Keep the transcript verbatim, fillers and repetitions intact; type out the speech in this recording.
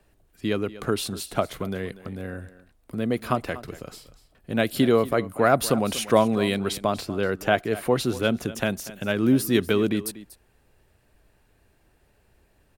the other person's touch when they when they're when they make contact with us. In Aikido, if I grab someone strongly in response to their attack, it forces them to tense, and I lose the ability to